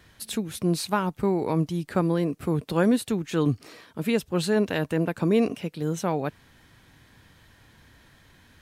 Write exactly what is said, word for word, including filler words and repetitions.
tusind svar på, om de er kommet ind på drømmestudiet. Og firs procent af dem, der kom ind, kan glæde sig over